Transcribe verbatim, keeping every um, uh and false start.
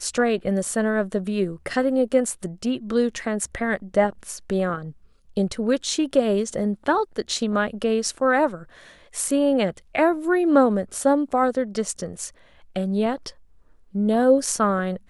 straight in the center of the view, cutting against the deep blue transparent depths beyond, into which she gazed and felt that she might gaze forever, seeing at every moment some farther distance, and yet no sign